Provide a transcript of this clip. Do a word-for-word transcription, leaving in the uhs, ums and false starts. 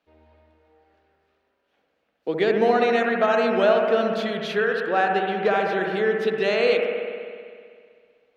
Well, good morning, everybody. Welcome to church. Glad that you guys are here today.